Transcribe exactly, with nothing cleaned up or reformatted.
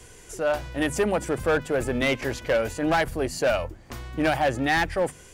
and it's in what's referred to as the nature's coast, and rightfully so. You know, it has natural